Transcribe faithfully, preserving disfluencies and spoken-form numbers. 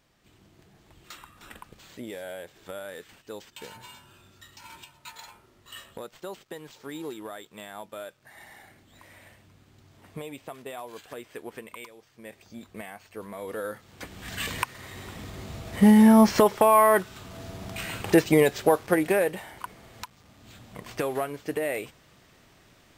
Yeah, if uh, it still spins. Well, it still spins freely right now, but maybe someday I'll replace it with an A O Smith Heatmaster motor. Well, so far, this unit's worked pretty good. It still runs today.